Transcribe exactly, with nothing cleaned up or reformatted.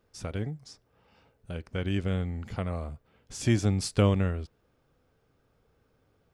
settings, like that even kind of seasoned stoners